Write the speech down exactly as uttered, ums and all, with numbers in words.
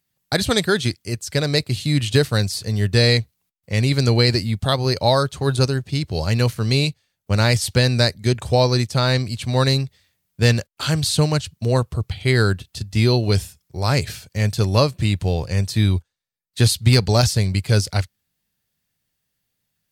I just want to encourage you. It's going to make a huge difference in your day and even the way that you probably are towards other people. I know for me, when I spend that good quality time each morning, then I'm so much more prepared to deal with life and to love people and to just be a blessing because I've